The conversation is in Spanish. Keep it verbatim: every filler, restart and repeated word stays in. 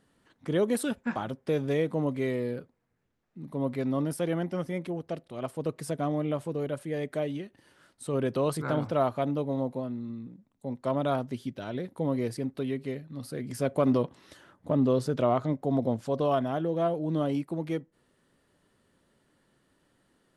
Creo que eso es parte de como que, como que no necesariamente nos tienen que gustar todas las fotos que sacamos en la fotografía de calle, sobre todo si estamos Claro, trabajando como con, con cámaras digitales, como que siento yo que, no sé, quizás cuando, cuando se trabajan como con fotos análogas, uno ahí como que